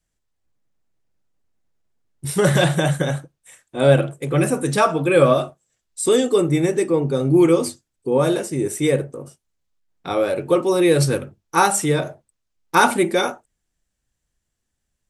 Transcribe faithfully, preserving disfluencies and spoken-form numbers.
A ver, eh, con esa te chapo, creo, ¿ah? Soy un continente con canguros, koalas y desiertos. A ver, ¿cuál podría ser? ¿Asia, África